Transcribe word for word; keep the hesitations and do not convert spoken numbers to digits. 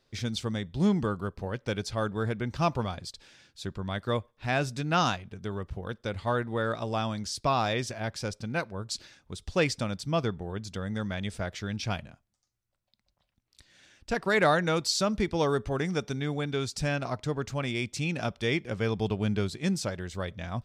from a Bloomberg report that its hardware had been compromised. Supermicro has denied the report that hardware allowing spies access to networks was placed on its motherboards during their manufacture in China. TechRadar notes some people are reporting that the new Windows ten October twenty eighteen update, available to Windows insiders right now,